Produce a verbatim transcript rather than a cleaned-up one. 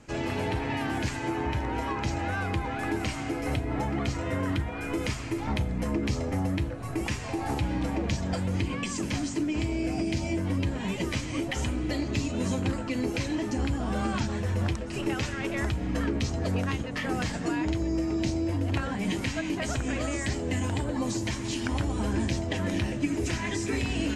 You try to scream,